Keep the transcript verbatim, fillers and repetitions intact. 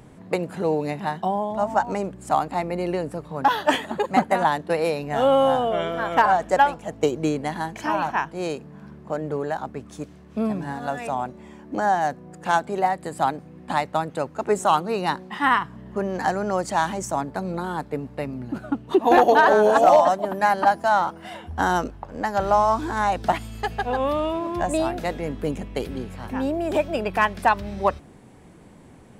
เป็นครูไงคะเพราะไม่สอนใครไม่ได้เรื่องสักคนแม้แต่หลานตัวเองค่ะก็จะเป็นคติดีนะคะที่คนดูแล้วเอาไปคิดใช่ไหมคะเราสอนเมื่อคราวที่แล้วจะสอนถ่ายตอนจบก็ไปสอนเขาอีกอ่ะคุณอรุณโอชาให้สอนตั้งหน้าเต็มๆเลยสอนอยู่นั่นแล้วก็นั่งก็ร้องไห้ไปก็สอนก็เรียนเป็นคติดีค่ะนี้มีเทคนิคในการจำบท